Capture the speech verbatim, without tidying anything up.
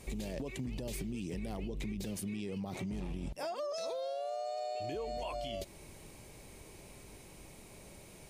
at what can be done for me and not what can be done for me in my community. Oh! Milwaukee.